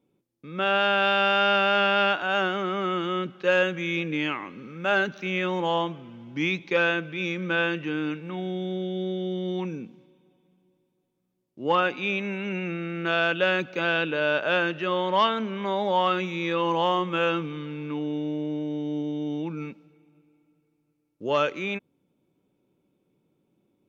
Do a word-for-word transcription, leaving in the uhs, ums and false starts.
ما أنت بنعمة ربك بمجنون وَإِنَّ لَكَ لَأَجْرًا غَيْرَ مَمْنُونٍ وَإِنَّ